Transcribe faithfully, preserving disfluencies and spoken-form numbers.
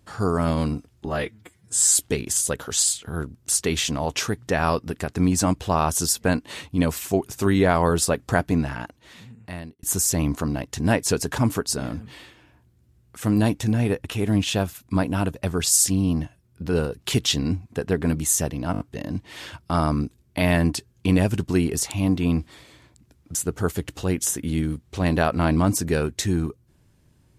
her own like space, like her her station all tricked out, that got the mise en place, has spent, you know, four, three hours like prepping that. And it's the same from night to night. So it's a comfort zone. From night to night, a catering chef might not have ever seen the kitchen that they're going to be setting up in. Um, and inevitably is handing the perfect plates that you planned out nine months ago to